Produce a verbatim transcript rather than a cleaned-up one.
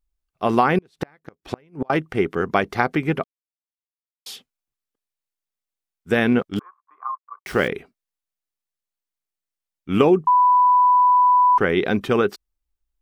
Align a stack of plain white paper by tapping it on. Then lift the output tray. Load tray until it's